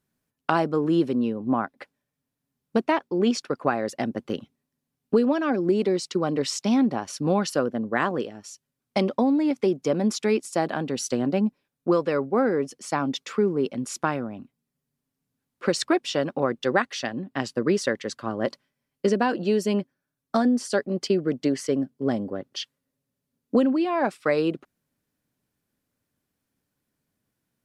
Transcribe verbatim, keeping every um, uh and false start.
I believe in you, Mark. But that least requires empathy. We want our leaders to understand us more so than rally us, and only if they demonstrate said understanding will their words sound truly inspiring. Prescription, or direction, as the researchers call it, is about using uncertainty-reducing language. When we are afraid,